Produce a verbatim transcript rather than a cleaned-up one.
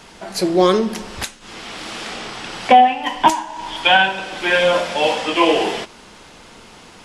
To one. Going up. Stand clear of the doors.